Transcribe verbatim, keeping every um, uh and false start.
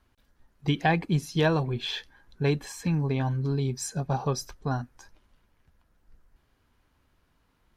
The egg is yellowish, laid singly on the leaves of a host plant.